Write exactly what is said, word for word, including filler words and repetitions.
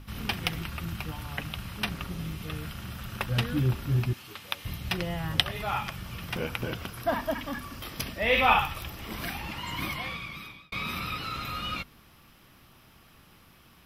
Yeah. Ava! Ava!